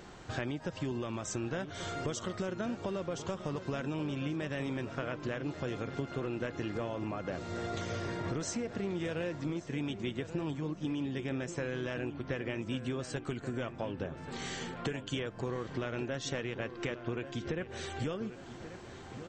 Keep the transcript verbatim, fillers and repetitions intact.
Хамитов юлламасында башкортлардан кала башка халыкларның милли мәдәни мәнфәгатьләрен кайгырту турында телгә алмады. Россия премьеры Дмитрий Медведевның юл иминлеге мәсьәләләрен күтәргән видеосы көлкегә калды. Төркия курортларында шәригатькә туры китереп, ял